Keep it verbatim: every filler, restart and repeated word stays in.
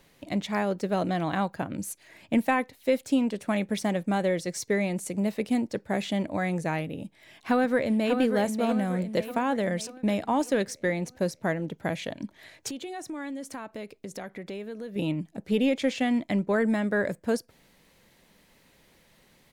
and child developmental outcomes. In fact, fifteen to twenty percent of mothers experience significant depression or anxiety. However, it may However, be less well known that fathers may also experience postpartum depression. Teaching us more on this topic is Doctor David Levine, a pediatrician and board member of Postpartum